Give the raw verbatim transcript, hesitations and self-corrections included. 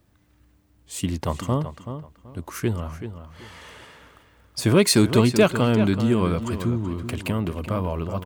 s'il est en train de coucher dans la rue. C'est vrai que c'est autoritaire quand même de dire, après tout, quelqu'un ne devrait pas avoir le droit de